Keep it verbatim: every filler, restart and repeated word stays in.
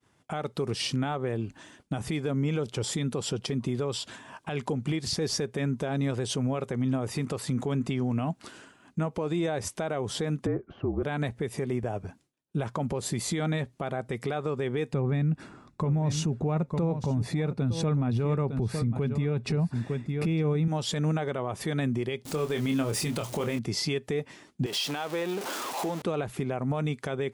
Arthur Schnabel, nacido en mil ochocientos ochenta y dos, al cumplirse setenta años de su muerte en mil novecientos cincuenta y uno, no podía estar ausente su gran especialidad, las composiciones para teclado de Beethoven, como su cuarto concierto en sol mayor opus cincuenta y ocho, que oímos en una grabación en directo de mil novecientos cuarenta y siete de Schnabel junto a la Filarmónica de